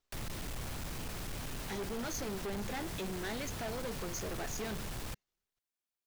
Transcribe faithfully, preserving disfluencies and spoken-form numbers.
Algunos se encuentran en mal estado de conservación.